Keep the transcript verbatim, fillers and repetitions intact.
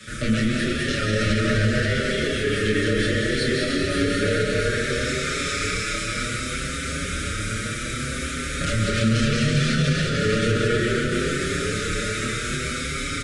on my YouTube channel.